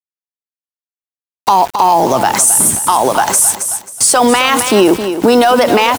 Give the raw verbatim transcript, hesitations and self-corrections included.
All, all of us, all of us. So Matthew, we know that Matthew